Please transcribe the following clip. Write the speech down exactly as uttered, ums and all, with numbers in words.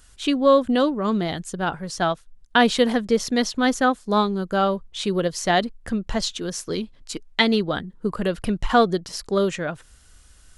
She wove no romance about herself. "I should have dismissed myself long ago," she would have said, tempestuously, to anyone who could have compelled the disclosure of